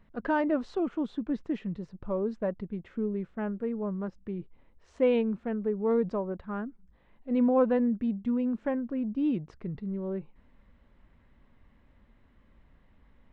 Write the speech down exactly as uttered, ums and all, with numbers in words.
A kind of social superstition to suppose that to be truly friendly one must be saying friendly words all the time, any more than be doing friendly deeds continually.